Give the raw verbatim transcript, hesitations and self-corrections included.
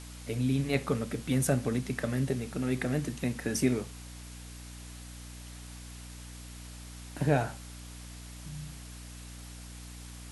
en línea con lo que piensan políticamente ni económicamente, tienen que decirlo. Ajá.